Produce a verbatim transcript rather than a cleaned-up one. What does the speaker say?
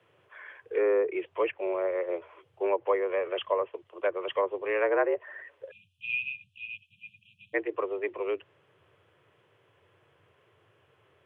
uh, e depois com, uh, com o apoio da, da Escola, portanto, da Escola Superior Agrária, entre produtos e produtos.